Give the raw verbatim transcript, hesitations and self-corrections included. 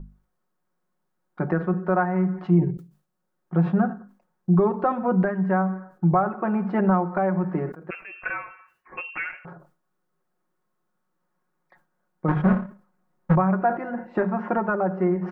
तर त्याचं उत्तर आहे चीन. प्रश्न, गौतम बुद्धांच्या बालपणीचे नाव काय होते? प्रश्न, भारतातील सशस्त्र दलाचे